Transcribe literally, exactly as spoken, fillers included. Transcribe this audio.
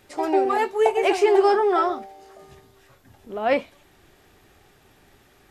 Exchange गरौँ न ल है।